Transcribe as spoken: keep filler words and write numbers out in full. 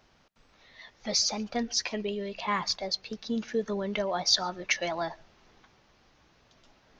The sentence can be recast as peeking through the window I saw the trailer.